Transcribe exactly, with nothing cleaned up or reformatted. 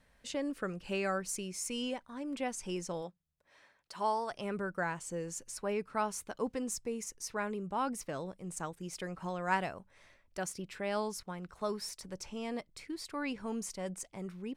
From K R C C, I'm Jess Hazel. Tall amber grasses sway across the open space surrounding Boggsville in southeastern Colorado. Dusty trails wind close to the tan two-story homesteads and reap